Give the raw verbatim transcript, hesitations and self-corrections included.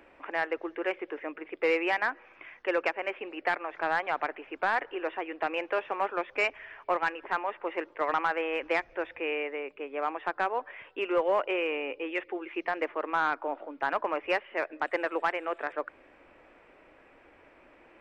General de Cultura, Institución Príncipe de Viana, que lo que hacen es invitarnos cada año a participar, y los ayuntamientos somos los que organizamos pues el programa de, de actos que, de, que llevamos a cabo, y luego eh, ellos publicitan de forma conjunta, ¿no? Como decías, va a tener lugar en otras localidades.